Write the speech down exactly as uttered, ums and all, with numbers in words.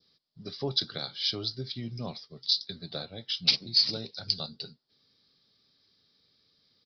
The photograph shows the view northwards in the direction of Eastleigh and London.